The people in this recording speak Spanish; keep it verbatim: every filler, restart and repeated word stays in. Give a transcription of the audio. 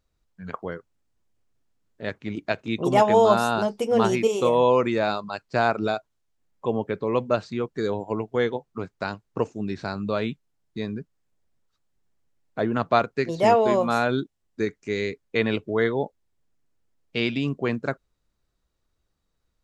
en el juego. Eh, Aquí, aquí Mira como que vos, no más, tengo más ni idea. historia, más charla, como que todos los vacíos que dejó los juegos lo están profundizando ahí, ¿entiendes? Hay una parte, si no Mira estoy vos. mal, de que en el juego Ellie encuentra